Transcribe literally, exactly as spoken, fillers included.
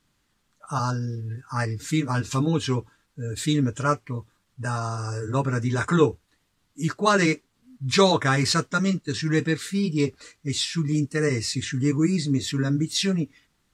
al, al, film, al famoso eh, film tratto dall'opera di Laclos, il quale gioca esattamente sulle perfidie e sugli interessi, sugli egoismi e sulle ambizioni